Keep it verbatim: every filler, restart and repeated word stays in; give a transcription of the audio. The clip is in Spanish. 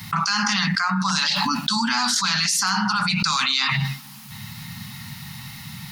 importante en el campo de la escultura fue Alessandro Vittoria.